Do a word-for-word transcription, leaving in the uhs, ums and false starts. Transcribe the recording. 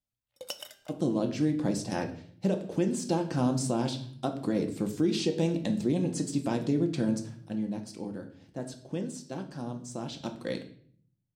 Of the luxury price tag, hit up quince.com slash upgrade for free shipping and three sixty-five day returns on your next order. That's quince.com slash upgrade.